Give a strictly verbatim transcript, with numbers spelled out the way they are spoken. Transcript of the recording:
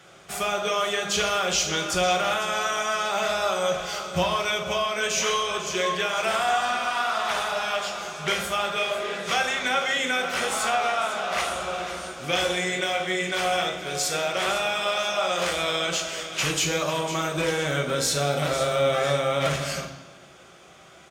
فدای چشم ترش پاره پاره شد جگرش به فدای ولی نبیند پسرش ولی نبیند پسرش که چه آمده به سرش